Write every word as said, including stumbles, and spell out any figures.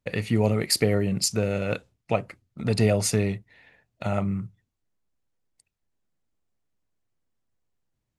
if you want to experience the like the D L C. Um,